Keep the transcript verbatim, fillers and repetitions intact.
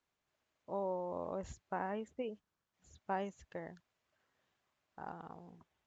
o Spicy, Spice Girl. Ah,